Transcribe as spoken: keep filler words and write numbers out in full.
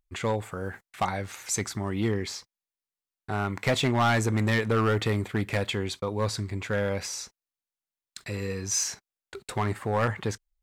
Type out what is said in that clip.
control for five, six more years. Um, catching wise, I mean, they're, they're rotating three catchers, but Wilson Contreras is twenty-four, just